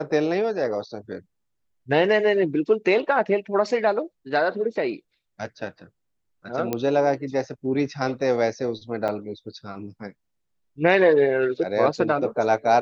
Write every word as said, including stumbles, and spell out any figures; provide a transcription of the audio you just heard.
तेल नहीं हो जाएगा उसमें फिर? नहीं नहीं नहीं नहीं, बिल्कुल तेल कहाँ, तेल थोड़ा सा ही डालो, ज्यादा थोड़ी चाहिए। अच्छा अच्छा। अच्छा, हाँ। मुझे लगा कि जैसे पूरी छानते हैं वैसे उसमें डाल के उसको छानना है। नहीं नहीं नहीं, तो अरे यार, थोड़ा सा तुम तो डालो। कलाकार